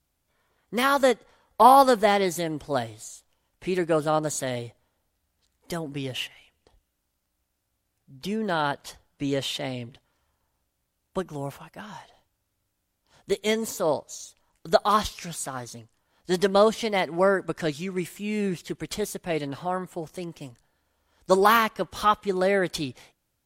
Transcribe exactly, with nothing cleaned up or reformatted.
Now that all of that is in place, Peter goes on to say, don't be ashamed. Do not be ashamed, but glorify God. The insults, the ostracizing, the demotion at work because you refuse to participate in harmful thinking, the lack of popularity